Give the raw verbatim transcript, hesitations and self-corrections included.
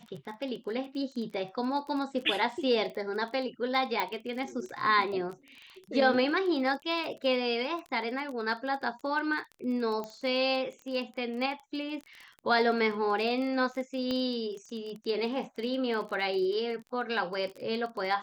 que esta película es viejita, es como, como si fuera cierto, es una película ya que tiene sus años. Yo me Sí. imagino que, que debe estar en alguna plataforma, no sé si está en Netflix o a lo mejor en, no sé si, si tienes streaming o por ahí eh, por la web eh, lo puedas